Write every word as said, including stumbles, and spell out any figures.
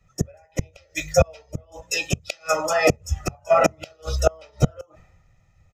but I can't be cold, bro. Thinking John Wayne. I bought him Yellowstone.